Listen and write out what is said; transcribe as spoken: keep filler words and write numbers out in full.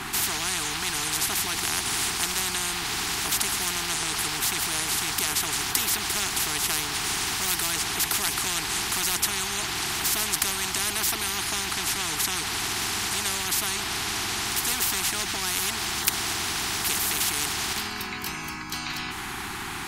for ale or minnows and stuff like that, and then um, I'll stick one on the hook and we'll see if we can get ourselves a decent perch for a change. Alright guys, let's crack on, because I'll tell you what, the sun's going down, that's something I can't control, so, you know what I say, still fish or biting, get fishing.